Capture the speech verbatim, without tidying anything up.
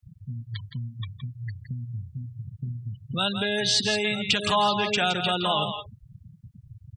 من به عشق این که خواب کربلا